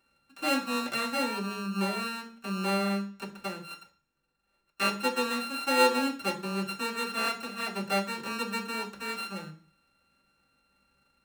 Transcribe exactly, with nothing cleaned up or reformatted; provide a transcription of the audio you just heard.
came home every evening more and more depressed. After the necessary repicking, it's really hard to have with every individual person.